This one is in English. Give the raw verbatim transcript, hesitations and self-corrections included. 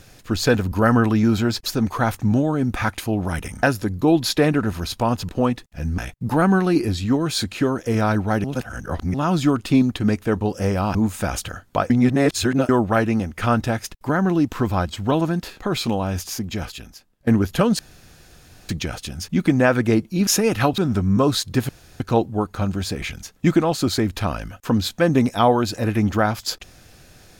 percent of Grammarly users helps them craft more impactful writing. As the gold standard of responsive point and May, Grammarly is your secure A I writing letter and allows your team to make their A I move faster. By uniting certain your writing and context, Grammarly provides relevant, personalized suggestions. And with tone suggestions, you can navigate even say it helps in the most difficult work conversations. You can also save time from spending hours editing drafts